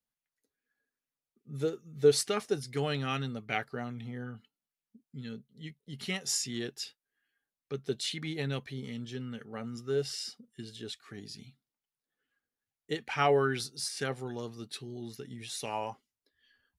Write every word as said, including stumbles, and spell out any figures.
The the stuff that's going on in the background here, you know, you, you can't see it, but the Chibi N L P engine that runs this is just crazy. It powers several of the tools that you saw